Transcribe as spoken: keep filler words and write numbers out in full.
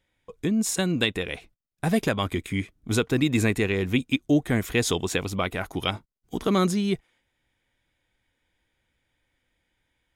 Une scène d'intérêt. Avec la Banque Q, vous obtenez des intérêts élevés et aucun frais sur vos services bancaires courants. Autrement dit,